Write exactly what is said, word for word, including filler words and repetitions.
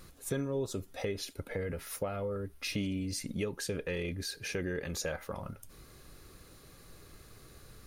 Thin rolls of paste prepared of flour, cheese, yolks of eggs, sugar, and saffron.